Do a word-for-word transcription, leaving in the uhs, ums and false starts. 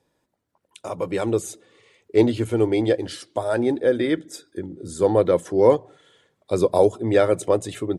Aber wir haben das ähnliche Phänomen ja in Spanien erlebt, im Sommer davor, also auch im Jahre zwanzig fünfundzwanzig